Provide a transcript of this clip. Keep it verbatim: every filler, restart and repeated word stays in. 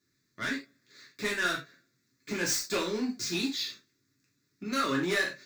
Right? Can a, can a stone teach? No, and yet